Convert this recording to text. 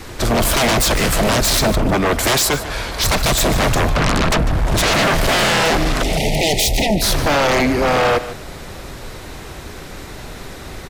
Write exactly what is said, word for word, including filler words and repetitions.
Van het Freelancer Informatiecentrum van Noordwesten staat dat zich naartoe. Het stond bij... Uh